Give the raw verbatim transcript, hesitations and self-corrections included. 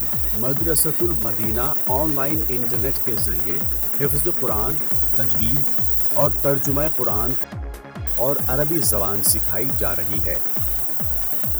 मदरसतुल Medina online internet के जरिए हिफ्ज़ कुरान, तजवीद और तर्जुमा कुरान और अरबी ज़बान सिखाई जा रही है।